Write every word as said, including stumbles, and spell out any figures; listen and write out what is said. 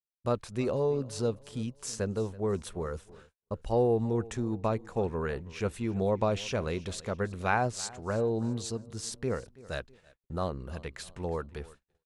But the odes of Keats and of Wordsworth, a poem or two by Coleridge, a few more by Shelley, discovered vast realms of the spirit that none had explored before.